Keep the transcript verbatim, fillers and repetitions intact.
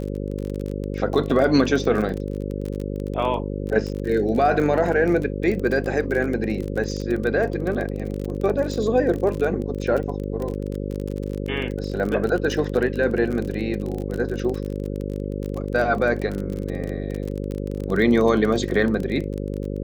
فكنت بحب مانشستر يونايتد. اه بس وبعد ما راح ريال مدريد بدات احب ريال مدريد، بس بدات ان انا يعني كنت وقتها لسه صغير برضه، انا ما كنتش عارف اخد قرار. امم بس لما بدات اشوف طريقه لعب ريال مدريد وبدات اشوف وقتها بقى كان آه، مورينيو هو اللي ماسك ريال مدريد،